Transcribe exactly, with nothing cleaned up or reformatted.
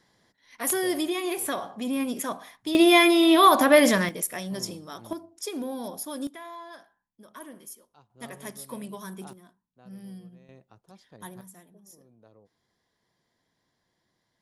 あ、そう、ビリヤニです。そう。ビリヤニ、そう。ビリヤニを食べるじゃないですか、インドうん、人は。こうん。っちも、そう、似たのあるんですよ。あ、なるなんか炊き込みほどね。ご飯的あ、な。なるほどうん。ね。あ、確かにあります、あり炊き込ます。むんだろう。